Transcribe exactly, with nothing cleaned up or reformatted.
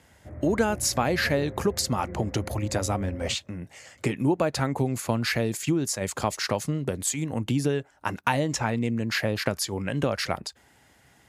Oder zwei Shell Clubsmart-Punkte pro Liter sammeln möchten. Gilt nur bei Tankungen von Shell FuelSafe-Kraftstoffen, Benzin und Diesel an allen teilnehmenden Shell-Stationen in Deutschland.